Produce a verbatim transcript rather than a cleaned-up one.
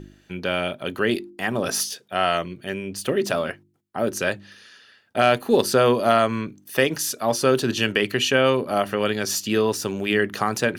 and uh, a great analyst um, and storyteller, I would say. Uh, cool. So um, thanks also to the Jim Bakker Show uh, for letting us steal some weird content